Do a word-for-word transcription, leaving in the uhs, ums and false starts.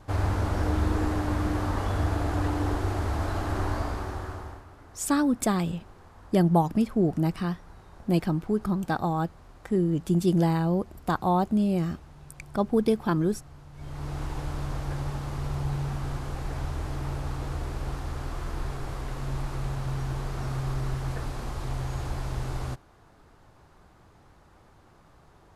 เศร้าใจยังบอกไม่ถูกนะคะในคำพูดของตาออสคือจริงๆแล้วตาออสเนี่ยก็พูดด้วยความรู้สึก